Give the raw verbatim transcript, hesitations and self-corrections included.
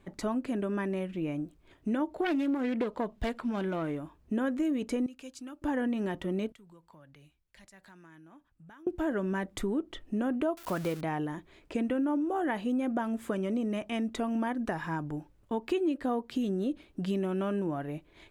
tong' kendo mane rieny. Nokwanye moyudo kopek moloyo. Nodhi wite nikech noparo ni ng'ato ne tugo kode. Kata kamano, bang' paro matut, nodok kode dala, kendo nomor ahinya bang' fwenyo ni ne en tong' mar dhahabu. Okinyi ka okinyi, gino nonuore.